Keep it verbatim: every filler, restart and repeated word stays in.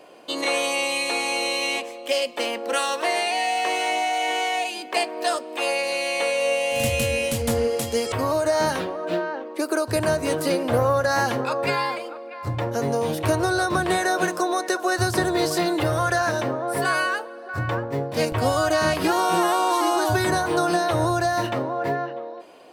Que te probé y te toqué. Te cura, yo creo que nadie te ignora. Okay. Ando buscando la manera, a ver cómo te puedo hacer mi señora. So. Te cura, yo sigo esperando la hora.